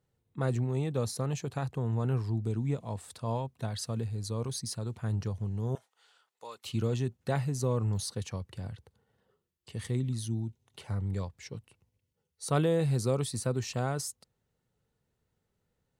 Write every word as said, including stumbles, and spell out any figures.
مجموعه داستانش رو تحت عنوان روبروی آفتاب در سال هزار و سیصد و پنجاه و نه با تیراژ ده هزار نسخه چاپ کرد که خیلی زود کمیاب شد. سال هزار و سیصد و شصت